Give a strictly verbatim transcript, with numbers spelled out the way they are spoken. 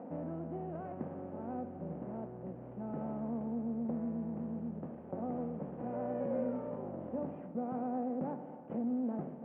Right, I cannot